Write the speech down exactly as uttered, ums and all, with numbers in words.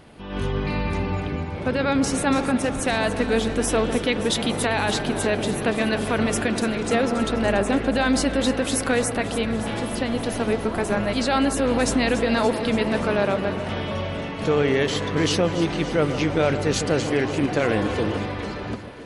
Podoba mi się sama koncepcja tego, że to są tak jakby szkice, a szkice przedstawione w formie skończonych dzieł, złączone razem. Podoba mi się to, że to wszystko jest w takiej przestrzeni czasowej pokazane i że one są właśnie robione ołówkiem jednokolorowym. To jest rysownik i prawdziwy artysta z wielkim talentem.